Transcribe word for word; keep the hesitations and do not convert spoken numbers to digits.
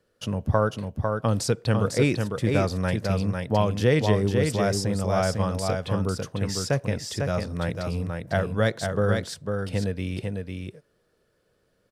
Park, Park on September eighth, twenty nineteen, while J J, while J J was last seen alive on September twenty-second, twenty nineteen, at Rexburg, Rexburg Kennedy, Kennedy